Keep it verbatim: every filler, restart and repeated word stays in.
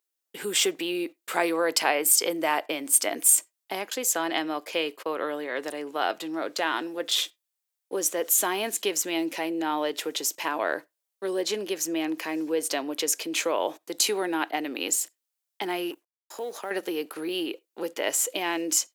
who should be prioritized in that instance. I actually saw an M L K quote earlier that I loved and wrote down, which was that science gives mankind knowledge, which is power. Religion gives mankind wisdom, which is control. The two are not enemies. And I wholeheartedly agree with this. And